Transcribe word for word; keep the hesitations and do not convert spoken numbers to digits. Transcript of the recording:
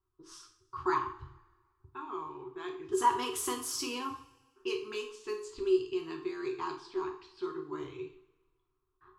crap. Oh, that is... Does that make sense to you? It makes sense to me in a very abstract sort of way.